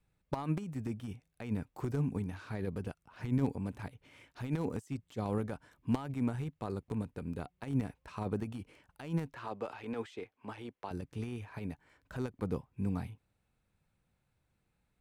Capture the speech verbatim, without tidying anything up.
ꯄꯥꯝꯕꯤꯗꯨꯗꯒꯤ ꯑꯩꯅ ꯈꯨꯗꯝ ꯑꯣꯏꯅ ꯍꯥꯏꯔꯕꯗ ꯍꯩꯅꯧ ꯑꯃ ꯊꯥꯏ꯫ ꯍꯩꯅꯧ ꯑꯁꯤ ꯆꯥꯎꯔꯒ ꯃꯥꯒꯤ ꯃꯍꯩ ꯄꯥꯜꯂꯛꯄ ꯃꯇꯝꯗ ꯑꯩꯅ ꯊꯥꯕꯗꯒꯤ ꯑꯩꯅ ꯊꯥꯕ ꯍꯩꯅꯧꯁꯦ ꯃꯍꯩ ꯄꯥꯜꯂꯛꯂꯦ ꯍꯥꯏꯅ ꯈꯜꯂꯛꯄꯗꯣ ꯅꯨꯡꯉꯥꯏ꯫